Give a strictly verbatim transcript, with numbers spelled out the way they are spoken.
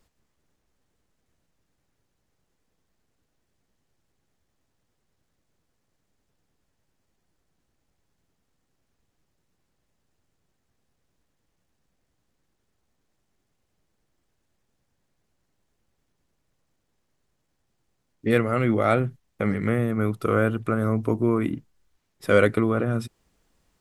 Mi hermano, igual. También me, me gustó haber planeado un poco y saber a qué lugares así.